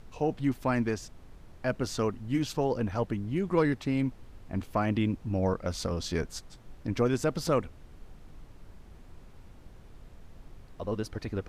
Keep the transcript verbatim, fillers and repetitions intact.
Hope you find this episode useful in helping you grow your team and finding more associates. Enjoy this episode. Although this particular